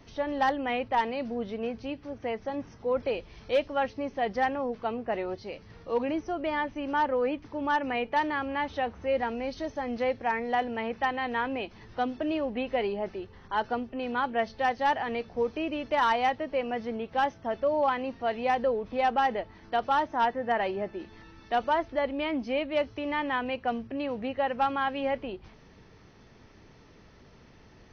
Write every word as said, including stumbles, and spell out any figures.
કિશનલાલ મહેતાને ભુજની chief sessions કોર્ટે એક વર્ષની સજાનો હુકમ કર્યો છે। ઓગણીસો બ્યાસીમાં રોહિત કુમાર મહેતા નામના શખ્સે રમેશ સંજય પ્રાણલાલ મહેતાના નામે કંપની ઊભી કરી હતી। આ કંપનીમાં ભ્રષ્ટાચાર અને ખોટી રીતે આયાત તેમજ નિકાસ થતો હોવાની ફરિયાદો ઉઠ્યા બાદ તપાસ હાથ ધરાઈ હતી। તપાસ દરમિયાન જે વ્યક્તિના નામે કંપની ઊભી કરવામાં આવી હતી